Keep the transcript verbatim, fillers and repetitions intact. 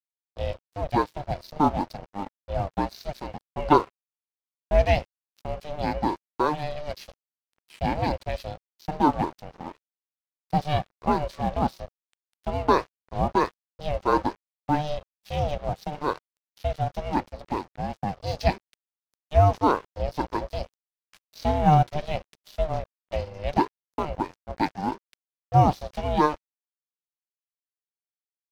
也目标是很希望要转换有关市场的通告，对对，从今年的八月一日起全面推行申报表整合，这是贯彻落实中办、国办印发的关于进一步深化税收征管制度改革的意见，优化营商环境，深入推进税务领域的放管服改革，落实中央